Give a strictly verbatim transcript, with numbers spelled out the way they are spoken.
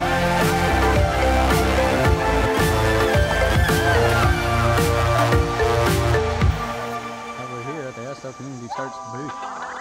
Over here at the Esso Community Church booth.